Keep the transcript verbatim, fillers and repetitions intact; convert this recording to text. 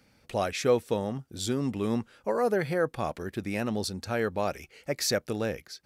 Apply show foam, Zoom Bloom, or other hair popper to the animal's entire body, except the legs.